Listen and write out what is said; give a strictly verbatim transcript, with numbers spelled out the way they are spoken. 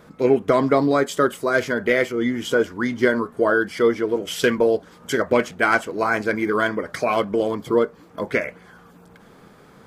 little dum-dum light starts flashing our dash. It usually says regen required. Shows you a little symbol. Looks like a bunch of dots with lines on either end with a cloud blowing through it. Okay.